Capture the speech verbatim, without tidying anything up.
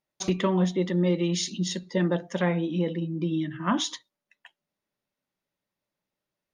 Ast dy tongersdeitemiddei yn septimber trije jier lyn dien hast?